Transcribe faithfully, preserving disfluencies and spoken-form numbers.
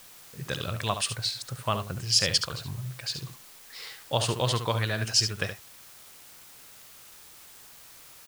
itsellä ainakin lapsuudessa. Tuo Final Fantasy seitsemän oli semmoinen, mikä silloin osu, osu kohdille ja mitä siitä tehtiin.